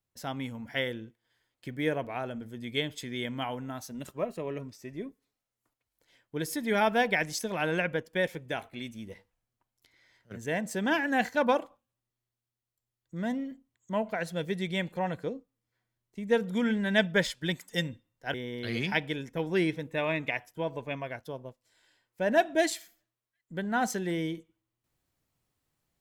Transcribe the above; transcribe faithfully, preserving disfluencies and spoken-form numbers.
اساميهم حيل كبيره بعالم الفيديو جيمز كذي، جمعوا الناس النخبه سووا لهم استديو، والاستديو هذا قاعد يشتغل على لعبه بيرفكت دارك الجديده. زين سمعنا خبر من موقع اسمه فيديو جيم كرونيكل، تقدر تقول انه نبش بلينكد ان حق التوظيف، انت وين قاعد تتوظف وين ما قاعد تتوظف، فنبش بالناس اللي